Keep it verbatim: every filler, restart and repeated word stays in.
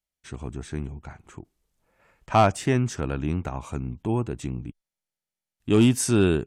时候就深有感触，它牵扯了领导很多的经历。有一次